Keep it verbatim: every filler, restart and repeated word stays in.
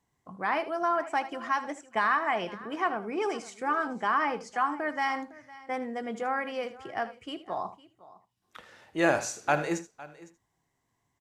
Right, Willow? It's like you have this guide. We have a really strong guide, stronger than than the majority of, of people. Yes, and is and is